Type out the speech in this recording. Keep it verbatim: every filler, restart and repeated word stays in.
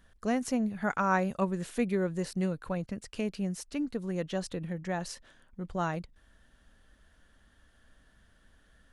Glancing her eye over the figure of this new acquaintance, Katy instinctively adjusted her dress, replied,